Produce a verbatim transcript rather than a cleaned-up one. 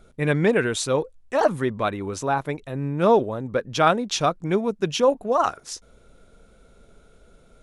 In a minute or so, everybody was laughing, and no one but Johnny Chuck knew what the joke was.